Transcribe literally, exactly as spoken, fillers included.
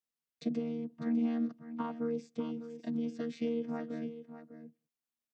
Today, Burnham offers stakes in the Associated Harbor.